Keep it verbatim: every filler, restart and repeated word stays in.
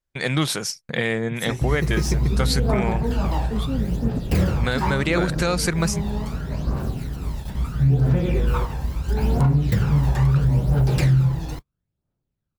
en dulces, en, en juguetes. Entonces, como me, me habría gustado ser más. in-